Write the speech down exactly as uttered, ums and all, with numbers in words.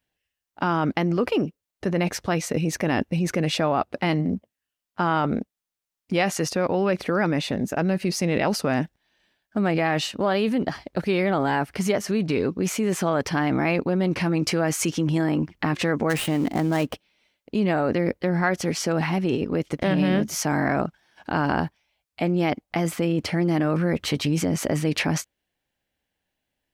um, and looking for the next place that he's gonna he's gonna show up. And um, yeah, sister, all the way through our missions. I don't know if you've seen it elsewhere. Oh my gosh. Well, even, okay, you're going to laugh because yes, we do. We see this all the time, right? Women coming to us seeking healing after abortion, and like, you know, their their hearts are so heavy with the pain, mm-hmm. with the sorrow. Uh, and yet as they turn that over to Jesus, as they trust